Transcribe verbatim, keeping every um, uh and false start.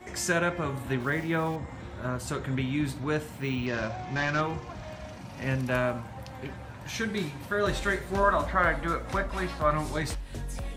setup of the radio uh, so it can be used with the uh, Nano, and um, it should be fairly straightforward. I'll try to do it quickly so I don't waste